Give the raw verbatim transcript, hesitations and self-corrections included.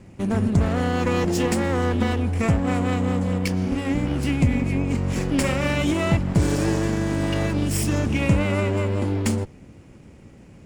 난 말하자만 가는지 나의 꿈속에